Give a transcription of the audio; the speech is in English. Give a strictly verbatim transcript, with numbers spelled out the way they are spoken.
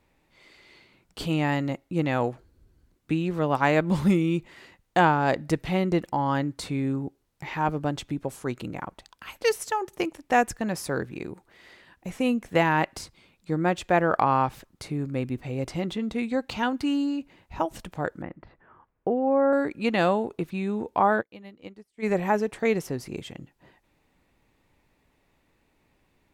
can, you know, be reliably uh, depended on to have a bunch of people freaking out. I just don't think that that's going to serve you. I think that you're much better off to maybe pay attention to your county health department. Or, you know, if you are in an industry that has a trade association,